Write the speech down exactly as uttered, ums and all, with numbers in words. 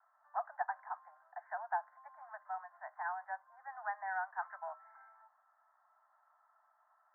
Welcome to Uncomfy, a show about sticking with moments that challenge us even when they're uncomfortable.